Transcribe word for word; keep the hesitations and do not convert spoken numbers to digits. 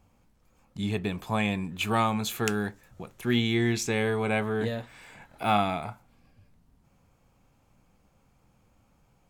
you had been playing drums for, what, three years there or whatever. Yeah. Uh,